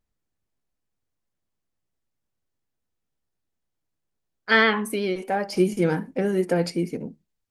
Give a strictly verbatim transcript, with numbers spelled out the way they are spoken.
Ah, sí, estaba chidísima. Eso sí estaba chidísimo.